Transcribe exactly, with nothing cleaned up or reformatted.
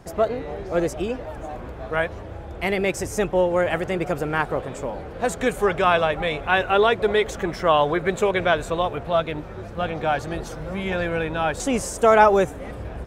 This button, or this E. Right. And it makes it simple where everything becomes a macro control. That's good for a guy like me. I, I like the mix control. We've been talking about this a lot with plugin plugin guys. I mean, it's really, really nice. So you start out with